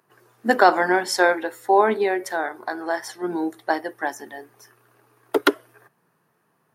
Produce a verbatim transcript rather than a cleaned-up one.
The governor served a four-year term unless removed by the president.